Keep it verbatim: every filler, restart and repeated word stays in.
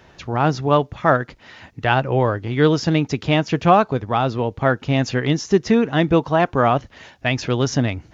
It's roswell park dot org. You're listening to Cancer Talk with Roswell Park Cancer Institute. I'm Bill Klaproth. Thanks for listening.